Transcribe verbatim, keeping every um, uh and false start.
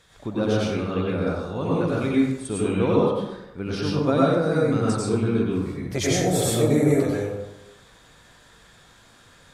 פקודה של הרגע האחרון, להחליף צוללות ולשוב הביתה עם הצוללים לדולפים. תשמעו, סודים מי יותר.